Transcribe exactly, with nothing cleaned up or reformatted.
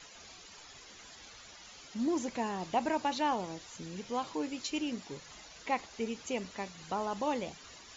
Музыка, добро пожаловать! Неплохую вечеринку, как перед тем, как балаболе.